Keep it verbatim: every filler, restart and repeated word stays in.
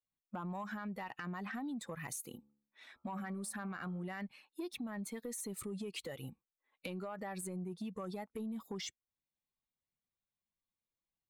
و ما هم در عمل همینطور هستیم. ما هنوز هم معمولاً یک منطق صفر و یک داریم. انگار در زندگی باید بین خوش